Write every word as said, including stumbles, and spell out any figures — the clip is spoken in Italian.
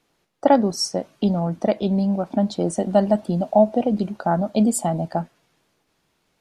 Tradusse inoltre in lingua francese dal latino opere di Lucano e di Seneca.